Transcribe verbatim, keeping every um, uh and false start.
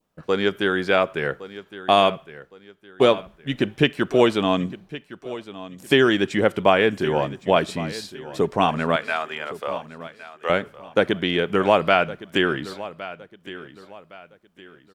Plenty of theories out there. Plenty of theories uh, out there. Plenty of theories well, out there. you could pick your poison on. You could pick your poison on theory that you have to buy into on why she's so prominent right now in the N F L. Right? That could be. Uh, there are a lot of bad theories. There are a lot of bad theories. There are a lot of bad theories.